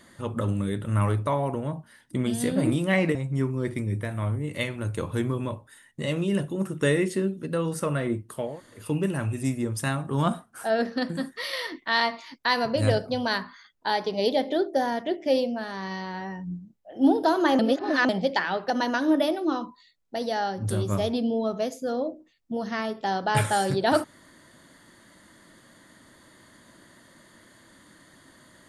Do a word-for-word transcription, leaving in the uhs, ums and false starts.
hợp đồng nào đấy, nào đấy to đúng không, thì mình sẽ phải Ừ. nghĩ ngay đấy. Nhiều người thì người ta nói với em là kiểu hơi mơ mộng, nhưng em nghĩ là cũng thực tế đấy chứ, biết đâu sau này có lại không biết làm cái gì thì làm sao đúng không. Ừ. ai ai mà biết được, Dạ. nhưng mà à, chị nghĩ là trước à, trước khi mà muốn có may mình biết không, mình phải tạo cái may mắn nó đến, đúng không? Bây giờ Dạ chị sẽ vâng. đi mua vé số, mua hai tờ ba tờ gì đó